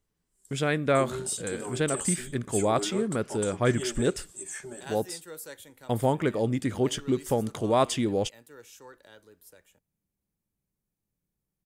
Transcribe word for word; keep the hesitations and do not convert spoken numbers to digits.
We zijn daar, uh, we zijn actief in Kroatië met uh, Hajduk Split, wat aanvankelijk al niet de grootste club van Kroatië was.